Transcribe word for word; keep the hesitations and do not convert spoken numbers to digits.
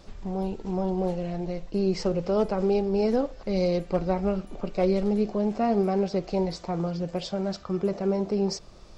muy, muy, muy grande. Y sobre todo también miedo eh, por darnos, porque ayer me di cuenta en manos de quién estamos, de personas completamente ins